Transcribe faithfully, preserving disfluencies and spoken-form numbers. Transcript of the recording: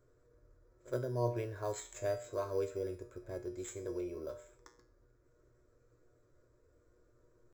Furthermore, greenhouse chef, you are always willing to prepare the dish in the way you love.